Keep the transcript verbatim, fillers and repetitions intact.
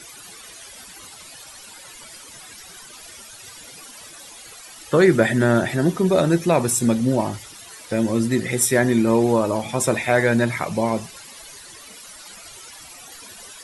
طيب احنا احنا ممكن بقى نطلع بس مجموعة، فاهم قصدي؟ بحيث يعني اللي هو لو حصل حاجة نلحق بعض.